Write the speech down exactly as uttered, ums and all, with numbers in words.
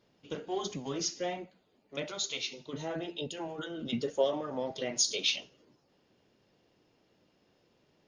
The proposed Bois-Frank metro station could have been intermodal with the former Monkland station.